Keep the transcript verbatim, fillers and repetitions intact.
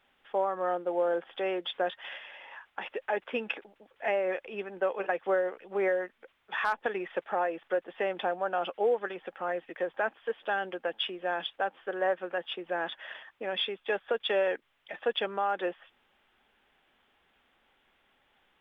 performer on the world stage that I, th- I think uh, even though like we're we're happily surprised, but at the same time we're not overly surprised because that's the standard that she's at. That's the level that she's at. You know, she's just such a such a modest